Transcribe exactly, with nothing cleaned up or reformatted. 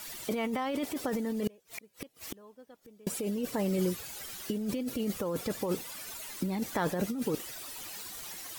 രണ്ടായിരത്തി പതിനൊന്നിലെ ക്രിക്കറ്റ് ലോകകപ്പിന്റെ സെമി ഫൈനലിൽ ഇന്ത്യൻ ടീം തോറ്റപ്പോൾ ഞാൻ തകർന്നുപോയി.